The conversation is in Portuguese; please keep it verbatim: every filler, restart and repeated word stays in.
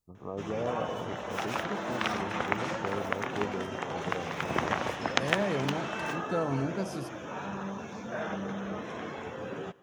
Mas é, é bem interessante, né? Bem bacana, né? Todo a gravação. É, eu não. Então, eu nunca assisti.